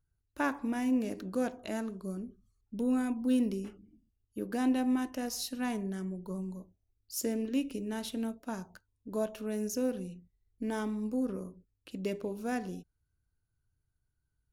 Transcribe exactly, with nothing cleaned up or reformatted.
Pak ma inget got Elgon, bunga Bwindi, Uganda Martyrs Shrine Namugongo, Semliki National Park, Got Rwenzori, Nam Mburo, Kidepo Valley,